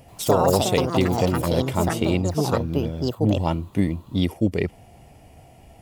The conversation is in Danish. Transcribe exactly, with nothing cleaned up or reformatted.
stor årsag, det er jo den øh, karantæne, som øh, Wuhan-byen i Hubei